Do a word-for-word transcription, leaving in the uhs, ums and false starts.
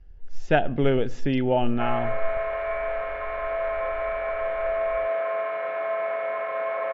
Set blue at C one now.